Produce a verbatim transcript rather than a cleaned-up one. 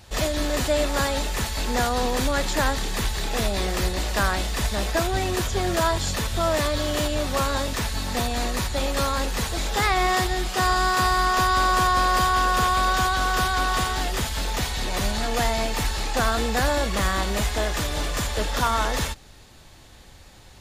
In the daylight, no more trust in the sky. Not going to rush for anyone. Dancing on the standing sun. Getting away from the madness of the cause.